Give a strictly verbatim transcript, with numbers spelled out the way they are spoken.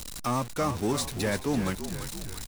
आपका होस्ट जैतो